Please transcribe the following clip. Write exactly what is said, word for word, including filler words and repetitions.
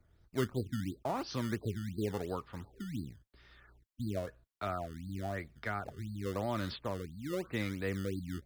which was going to be awesome because we'd be able to work from home. You know, uh, you know, I got hired on and started working, they made you